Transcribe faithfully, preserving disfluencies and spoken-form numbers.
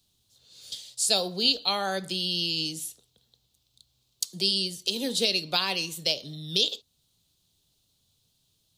So we are these, these energetic bodies that mix